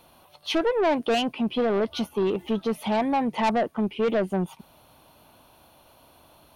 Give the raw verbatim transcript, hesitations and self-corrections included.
Children won't gain computer literacy if you just hand them tablet computers and